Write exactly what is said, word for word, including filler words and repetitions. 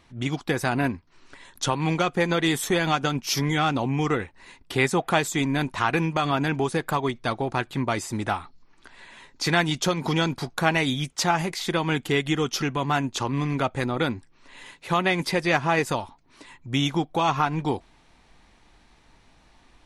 미국 대사는 전문가 패널이 수행하던 중요한 업무를 계속할 수 있는 다른 방안을 모색하고 있다고 밝힌 바 있습니다. 지난 이천구 년 북한의 이 차 핵실험을 계기로 출범한 전문가 패널은 현행 체제 하에서 미국과 한국,